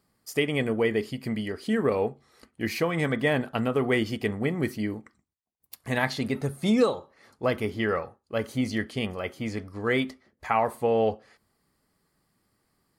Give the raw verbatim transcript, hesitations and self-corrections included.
stating in a way that he can be your hero, you're showing him again another way he can win with you and actually get to feel like a hero, like he's your king, like he's a great, powerful,